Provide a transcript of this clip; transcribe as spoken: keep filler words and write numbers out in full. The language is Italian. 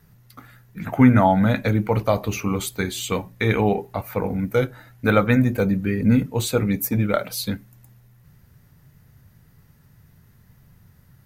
Il cui nome è riportato sullo stesso e o a fronte della vendita di beni o servizi diversi.